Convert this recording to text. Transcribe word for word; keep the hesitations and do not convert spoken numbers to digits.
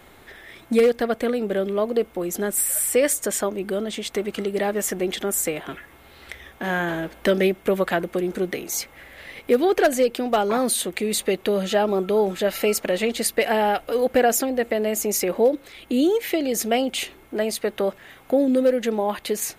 E aí eu estava até lembrando, logo depois, na sexta, salvo engano, a gente teve aquele grave acidente na Serra, ah, também provocado por imprudência. Eu vou trazer aqui um balanço que o inspetor já mandou, já fez para a gente. A Operação Independência encerrou e, infelizmente, né, inspetor, com o número de mortes